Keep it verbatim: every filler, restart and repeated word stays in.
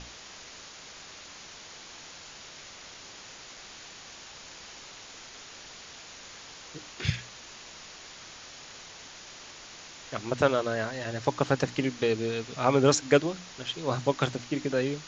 عامة أنا يعني هفكر فيها تفكير ب... ب... هعمل دراسة جدوى ماشي، وهفكر تفكير كده إيه